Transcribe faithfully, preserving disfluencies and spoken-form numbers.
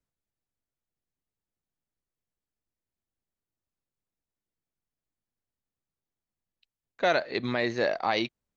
Cara, eh, mas é, aí